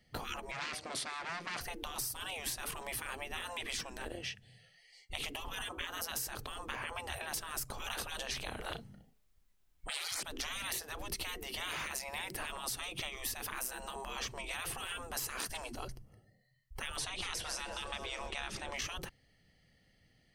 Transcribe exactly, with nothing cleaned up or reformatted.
کارمرز مصاحبه وقتی داستان یوسف رو میفهمیدن میپیشوندنش. یکی دو بارم بعد از استخدام به همین دلیل اصلا از کار اخراجش کردن. به جایی رسیده بود که دیگه هزینه تماس‌هایی که یوسف از زندان باهاش میگرفت رو هم به سختی میداد. تماس‌هایی که از زندان به بیرون گرفته میشد